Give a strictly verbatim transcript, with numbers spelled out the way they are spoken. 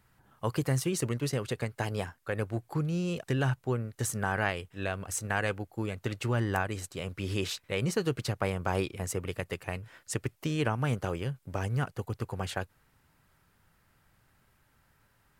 Okey Tan Sri, sebelum tu saya ucapkan tahniah kerana buku ni telah pun tersenarai dalam senarai buku yang terjual laris di M P H. Dan ini satu pencapaian baik yang saya boleh katakan. Seperti ramai yang tahu ya, banyak tokoh-tokoh masyarakat